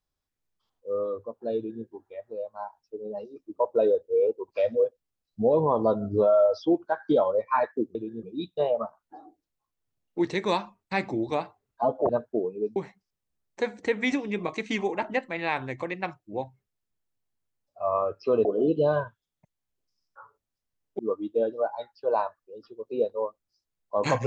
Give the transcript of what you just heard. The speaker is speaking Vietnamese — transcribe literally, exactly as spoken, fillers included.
Ờ, có play đương nhiên tốn kém rồi em à, cho nên ấy thì có play ở thế tốn kém mỗi mỗi một lần vừa sút các kiểu đấy hai củ đương nhiên là ít nha em ạ. Ui thế cơ á? Hai củ cơ á? Hai củ năm củ thì Ui. Thế, thế ví dụ như mà cái phi vụ đắt nhất mà anh làm này có đến năm củ không? Ờ, chưa đến củ đấy ít nhá. Bởi vì nhưng mà anh chưa làm thì anh chưa có tiền thôi. Còn có